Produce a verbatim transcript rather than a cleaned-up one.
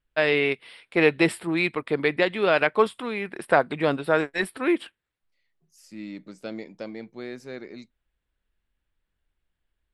eh, querer destruir, porque en vez de ayudar a construir, está ayudando a destruir. Sí, pues también, también puede ser el